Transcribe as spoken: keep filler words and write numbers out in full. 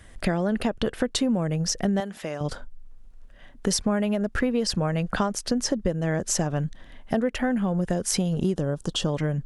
Carolyn kept it for two mornings and then failed. This morning and the previous morning, Constance had been there at seven, and returned home without seeing either of the children.